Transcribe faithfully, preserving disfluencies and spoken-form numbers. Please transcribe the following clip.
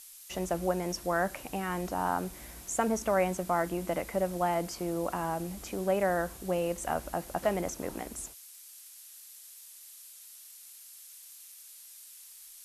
of women's work, and um, some historians have argued that it could have led to, um, to later waves of, of, of feminist movements.